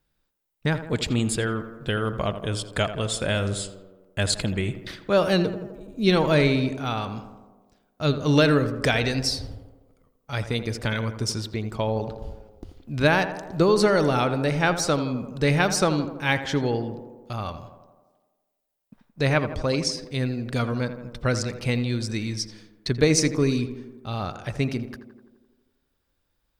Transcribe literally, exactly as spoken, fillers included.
Yeah, which means they're they're about as gutless as as can be. Well, and you know, a um, a, a letter of guidance, I think, is kind of what this is being called. That those are allowed, and they have some they have some actual um, they have a place in government. The president can use these to basically, uh, I think, in